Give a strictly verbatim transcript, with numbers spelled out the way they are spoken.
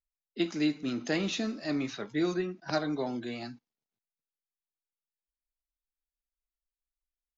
Ik liet myn tinsken en myn ferbilding harren gong gean.